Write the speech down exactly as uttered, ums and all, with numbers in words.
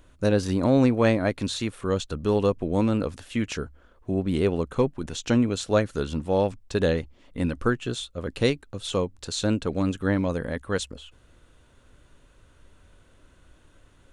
That is the only way I can see for us to build up a woman of the future who will be able to cope with the strenuous life that is involved today in the purchase of a cake of soap to send to one's grandmother at Christmas.